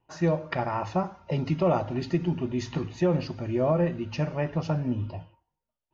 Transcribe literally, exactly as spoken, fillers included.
Ignazio Carafa è intitolato l'Istituto di Istruzione Superiore di Cerreto Sannita.